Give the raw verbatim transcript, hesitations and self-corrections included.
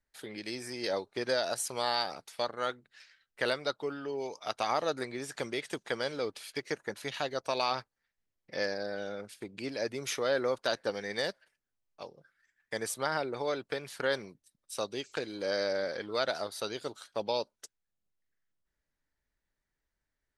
في انجليزي او كده، اسمع، اتفرج، الكلام ده كله، اتعرض لانجليزي. كان بيكتب كمان لو تفتكر كان في حاجة طالعة آه، في الجيل القديم شوية اللي هو بتاع الثمانينات، او كان اسمها اللي هو البين فريند، صديق ال- آه، الورق او صديق الخطابات.